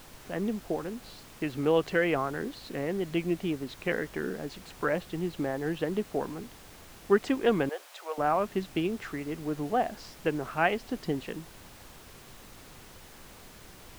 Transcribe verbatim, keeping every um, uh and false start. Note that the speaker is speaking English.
and importance, his military honors, and the dignity of his character, as expressed in his manners and deportment, were too eminent to allow of his being treated with less than the highest attention.